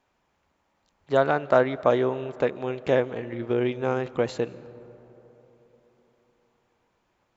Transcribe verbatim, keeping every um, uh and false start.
Jalan Tari Payong, Stagmont Camp and Riverina Crescent.